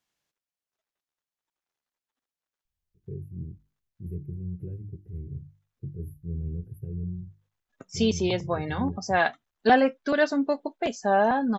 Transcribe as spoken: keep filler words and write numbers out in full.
Pues sí, y sé que es un clásico que, que, pues me imagino que está bien, Sí, sí, es bien bueno. O recomendado. sea, la lectura es un poco pesada, no